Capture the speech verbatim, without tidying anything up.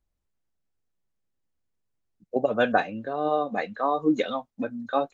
Ủa mà bên bạn có bạn có hướng dẫn hông? Bên có